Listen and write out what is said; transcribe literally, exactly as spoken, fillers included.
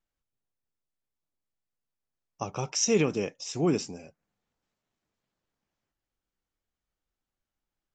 あ、学生寮で、すごいですね。